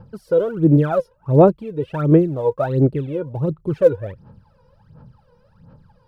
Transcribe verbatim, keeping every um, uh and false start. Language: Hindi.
सरल विन्यास हवा की दिशा में नौकायन के लिए बहुत कुशल है।